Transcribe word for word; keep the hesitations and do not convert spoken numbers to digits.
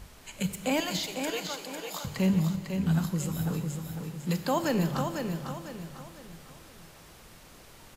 את אלה שהטרידו את רוחותינו, אנחנו זכוי, לטוב ולרע.